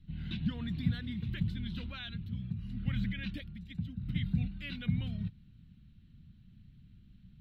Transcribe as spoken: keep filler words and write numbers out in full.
The only thing I need fixing is your attitude. What is it gonna take to get you people in the mood?